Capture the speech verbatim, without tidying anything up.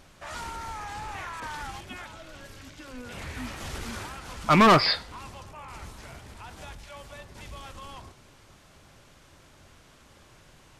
Ah mince!